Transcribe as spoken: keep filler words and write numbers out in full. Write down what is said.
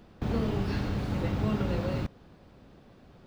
มึงอย่าไปพูดมันเลยเว้ย